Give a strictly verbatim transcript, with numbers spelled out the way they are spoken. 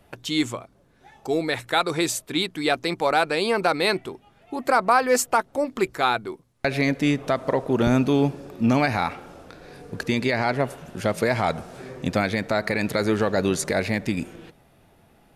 Ativa. Com o mercado restrito e a temporada em andamento, o trabalho está complicado. A gente está procurando não errar. O que tinha que errar já, já foi errado. Então a gente está querendo trazer os jogadores que a gente